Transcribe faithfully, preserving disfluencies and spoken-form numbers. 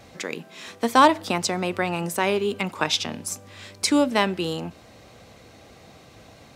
The thought of cancer may bring anxiety and questions, two of them being,